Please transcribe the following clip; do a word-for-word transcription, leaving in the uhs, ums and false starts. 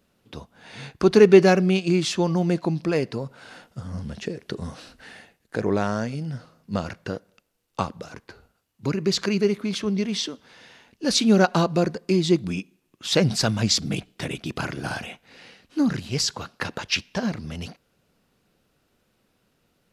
Potrebbe darmi il suo nome completo? Oh, ma certo, Caroline Martha Hubbard. Vorrebbe scrivere qui il suo indirizzo? La signora Hubbard eseguì senza mai smettere di parlare. Non riesco a capacitarmene.